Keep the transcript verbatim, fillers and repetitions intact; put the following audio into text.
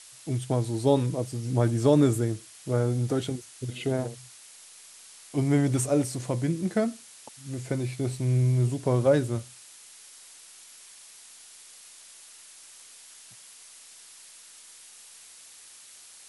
uns mal so Sonnen, also mal die Sonne sehen, weil in Deutschland ist es schwer. Und wenn wir das alles so verbinden können, fände ich das eine super Reise.